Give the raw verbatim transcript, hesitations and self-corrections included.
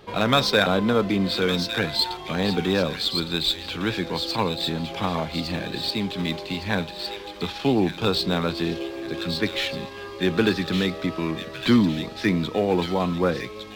And I must say, I'd never been so impressed by anybody else with this terrific authority and power he had. It seemed to me that he had the full personality, the conviction, the ability to make people do things all of one way.